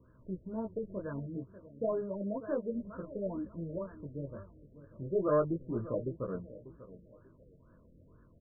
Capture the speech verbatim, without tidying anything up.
It's more better than you. So we are not going to prepare and work together. These are all different.